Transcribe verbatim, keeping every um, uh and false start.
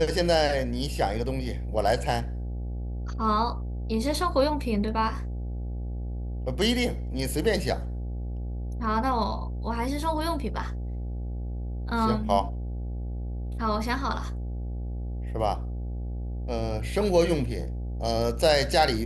现在你想一个东西，我来猜。好，也是生活用品，对吧？呃，不一定，你随便想。好，那我我还是生活用品吧。行，嗯，好，好，我想好了。是吧？呃，生活用品，呃，在家里